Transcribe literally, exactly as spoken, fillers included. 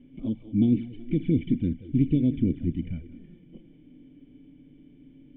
auch meist gefürchtete Literaturkritiker.